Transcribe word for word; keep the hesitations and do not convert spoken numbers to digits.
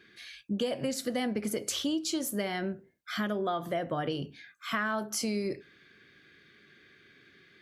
Get this for them because it teaches them how to love their body, how to